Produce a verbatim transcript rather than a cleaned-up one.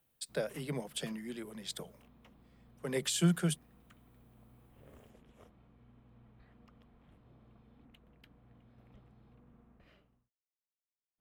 der ikke må optage nye elever næste år. På N E X Sydkyst